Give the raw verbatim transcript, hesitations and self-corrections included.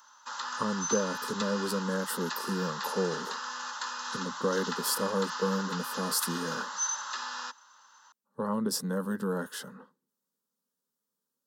On deck, the night was unnaturally clear and cold, and the bright of the stars burned in the frosty air. Around us in every direction,